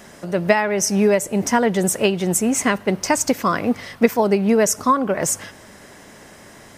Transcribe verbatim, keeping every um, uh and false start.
The various U S intelligence agencies have been testifying before the U S Congress.